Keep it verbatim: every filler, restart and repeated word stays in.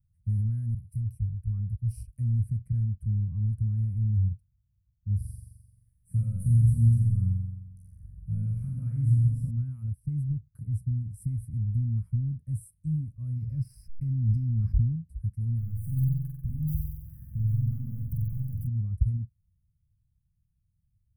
يا جماعه يعني ثانك يو، انتوا ما عندكوش اي فكره انتوا عملتوا معايا ايه النهارده. بس ف ثانك يو سو ماتش يا جماعه. لو حد عايز يتواصل معايا على الفيسبوك اسمي سيف الدين محمود، اس اي اي اف ال دين محمود، هتلاقوني على الفيسبوك بيج. لو حد عنده اقتراحات اكيد يبعتها لي